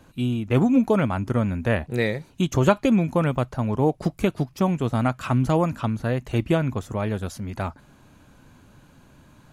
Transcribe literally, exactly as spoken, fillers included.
이 내부 문건을 만들었는데 네. 이 조작된 문건을 바탕으로 국회 국정조사나 감사원 감사에 대비한 것으로 알려졌습니다.